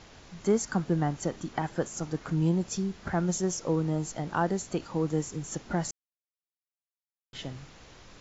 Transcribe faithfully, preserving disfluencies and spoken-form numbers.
This complemented the efforts of the community, premises owners, and other stakeholders in suppressing.